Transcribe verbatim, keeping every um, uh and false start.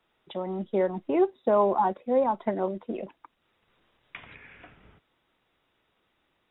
joining here in a few. So uh, Terry, I'll turn it over to you.